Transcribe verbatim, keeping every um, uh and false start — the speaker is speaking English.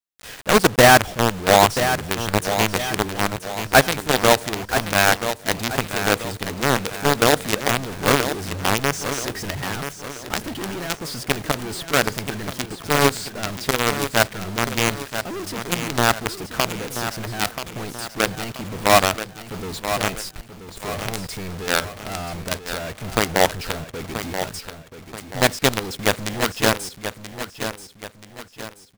That was a bad home loss in the division. That's a game that should have won. I think Philadelphia will come back. I do think Philadelphia is going to win, but Philadelphia on the road is minus six and a half. I think Indianapolis is going to cover the spread. I think they're going to keep it close. Um, Taylor will factor in the one game. I'm going to take Indianapolis to cover that six and a half point spread. Thank you, Bovada, for those points for a home team there um, that uh, can play ball control and play good defense. Next game on the list, we got the New York Jets. We got the New York Jets. We got the New York Jets.